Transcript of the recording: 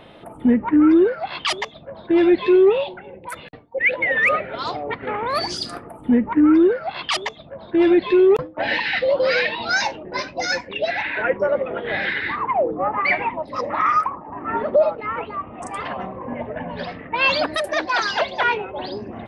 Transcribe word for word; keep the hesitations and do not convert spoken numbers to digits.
Betul, ya betul, betul, ya betul.